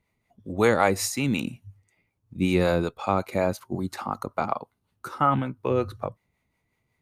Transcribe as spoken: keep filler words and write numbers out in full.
Where I See Me, the uh, the podcast where we talk about comic books, pop